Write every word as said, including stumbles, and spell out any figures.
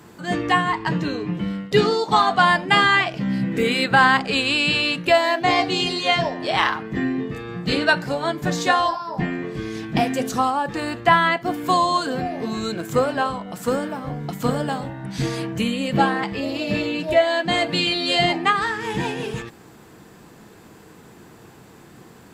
Den der er du. Du råber nej. Det var ikke med vilje. Ja, yeah. Det var kun for sjov, at jeg trådte dig på foden, uden at få lov, og få lov, og få lov. Det var ikke med vilje, nej.